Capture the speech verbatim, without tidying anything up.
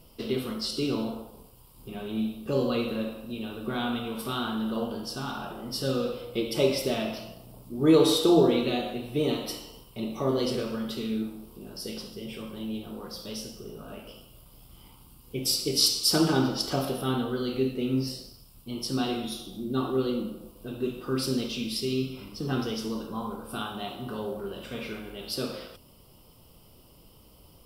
a different steel. You know, you peel away the, you know, the grime and you'll find the gold inside. And so it takes that real story, that event, and it parlays it over into, you know, a existential thing, you know, where it's basically like, it's, it's sometimes it's tough to find the really good things in somebody who's not really a good person that you see. Sometimes it takes a little bit longer to find that gold or that treasure in them. So